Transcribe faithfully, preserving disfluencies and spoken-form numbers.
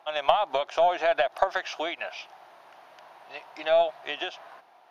And in my books, always had that perfect sweetness. You know, it just